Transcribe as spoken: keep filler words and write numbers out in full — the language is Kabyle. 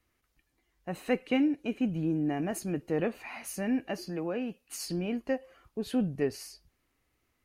Ɣef wakken i t-id-yenna Mass Metref Ḥsen Aselway n tesmilt n usuddes.